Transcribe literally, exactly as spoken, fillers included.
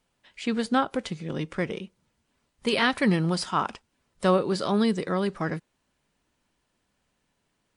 She was not particularly pretty. The afternoon was hot, though it was only the early part of